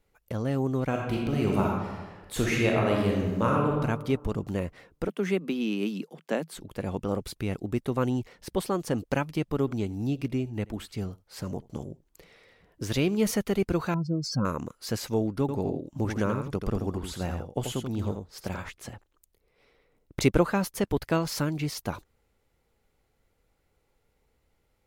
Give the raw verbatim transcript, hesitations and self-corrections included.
Eleonora Diplejová, což je ale jen málo pravděpodobné, protože by ji její otec, u kterého byl Robespierre ubytovaný, s poslancem pravděpodobně nikdy nepustil samotnou. Zřejmě se tedy procházel sám se svou dogou, možná v doprovodu svého osobního strážce. Při procházce potkal Saint-Juste.